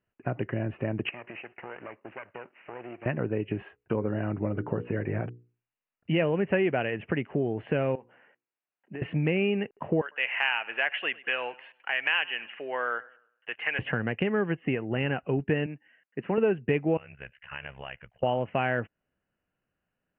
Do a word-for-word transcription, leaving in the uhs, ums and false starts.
at the grandstand. The championship court, like, was that built for the event, or they just built around one of the courts they already had? Yeah, well, let me tell you about it. It's pretty cool. So this main court they have is actually built, I imagine, for the tennis tournament. I can't remember if it's the Atlanta Open. It's one of those big ones that's kind of like a qualifier.